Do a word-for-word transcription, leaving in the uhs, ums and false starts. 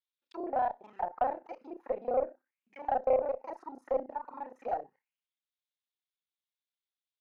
estructura en la parte inferior de la torre es un centro comercial.